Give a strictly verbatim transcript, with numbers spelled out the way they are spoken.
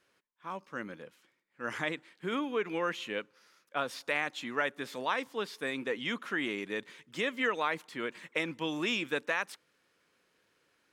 How primitive, right? Who would worship a statue, right? This lifeless thing that you created, give your life to it, and believe that that's